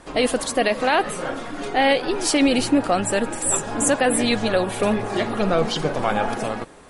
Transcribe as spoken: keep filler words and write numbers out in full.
Już od czterech lat i dzisiaj mieliśmy koncert z okazji jubileuszu. Jak wyglądały przygotowania do całego?